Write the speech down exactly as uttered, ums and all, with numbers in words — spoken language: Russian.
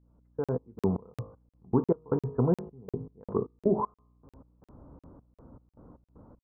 И думаю, будь я в полицейском, я бы, ух!